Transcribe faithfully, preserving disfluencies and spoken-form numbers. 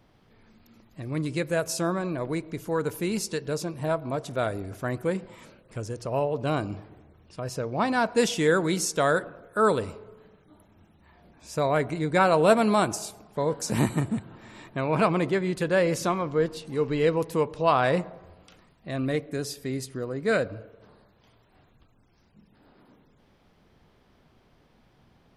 And when you give that sermon a week before the feast, it doesn't have much value, frankly, because it's all done. So I said, why not this year we start early? So I, you've got eleven months, folks. And what I'm going to give you today, some of which you'll be able to apply and make this feast really good.